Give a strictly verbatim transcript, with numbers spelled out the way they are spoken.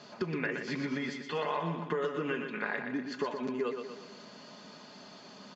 The amazingly strong President Magnus from your